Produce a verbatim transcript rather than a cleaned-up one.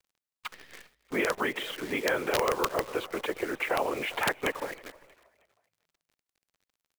We have reached the end, however, of this particular challenge technically.